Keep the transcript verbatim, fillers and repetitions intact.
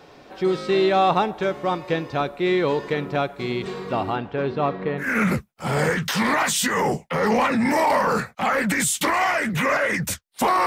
You see a hunter from Kentucky, oh Kentucky, the hunters of Kentucky. I crush you! I want more! I destroy great!